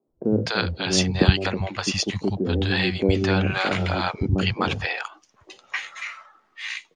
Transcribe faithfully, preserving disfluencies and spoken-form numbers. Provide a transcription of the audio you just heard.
Sinner, également bassiste du groupe de heavy metal Primal Fear.